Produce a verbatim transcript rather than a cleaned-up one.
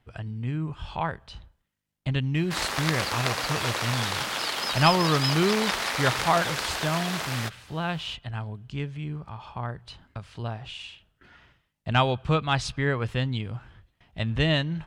a new heart and a new spirit I will put within you. And I will remove your heart of stone from your flesh, and I will give you a heart of flesh. And I will put my spirit within you. And then